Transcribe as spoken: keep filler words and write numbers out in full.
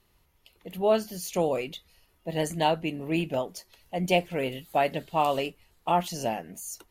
It was destroyed, but has now been rebuilt and decorated by Nepali artisans.